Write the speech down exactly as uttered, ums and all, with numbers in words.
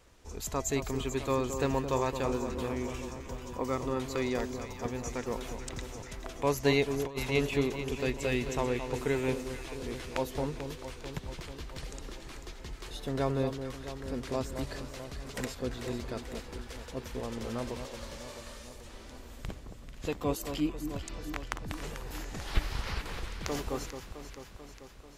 stacyjką, żeby to zdemontować, ale ja już ogarnąłem co i jak, a więc tak o. Po zdjęciu tutaj tej całej pokrywy osłon ściągamy ten plastik, on schodzi delikatnie, odsuwamy go na bok. Te kostki, tą kostką